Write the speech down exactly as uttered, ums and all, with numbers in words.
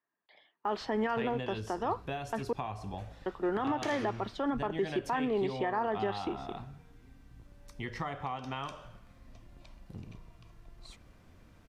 El senyal del tastador es posarà el cronòmetre i la persona participant iniciarà l'exercici. Your tripod mount.